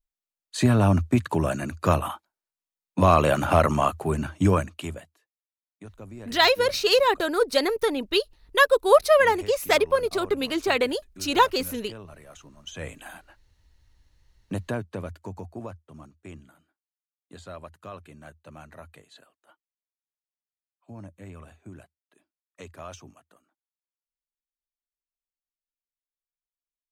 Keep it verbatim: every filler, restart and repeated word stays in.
Siellä on pitkulainen kala, vaalean harmaa kuin joen kivet. Driver share ఆటోను జనంతో నింపి నాకు కూర్చోవడానికి సరిపోని చోటు మిగిల్చాడని చిరాకేసింది. Ne täyttävät koko kuvattoman pinnan ja saavat kalkin näyttämään rakeiselta. Huone ei ole hylätty eikä asumaton.